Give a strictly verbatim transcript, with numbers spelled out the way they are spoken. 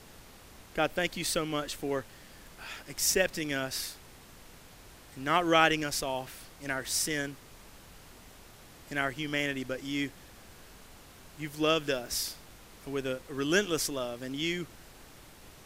God, thank you so much for accepting us and not writing us off in our sin, in our humanity, but you, you've loved us with a relentless love, and you